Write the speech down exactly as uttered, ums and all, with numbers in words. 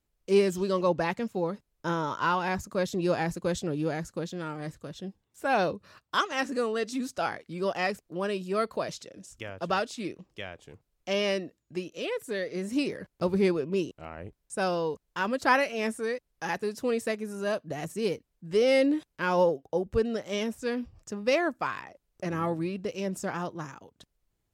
is we're going to go back and forth. Uh, I'll ask a question, you'll ask a question, or you'll ask a question, I'll ask a question. So I'm actually going to let you start. You're going to ask one of your questions gotcha. about you. Gotcha. And the answer is here, over here with me. All right. So I'm going to try to answer it. After the twenty seconds is up, that's it. Then I'll open the answer to verify it, and I'll read the answer out loud.